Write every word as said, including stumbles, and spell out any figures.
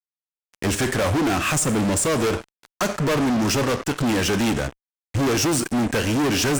الفكرة هنا حسب المصادر أكبر من مجرد تقنية جديدة، هي جزء من تغيير جذري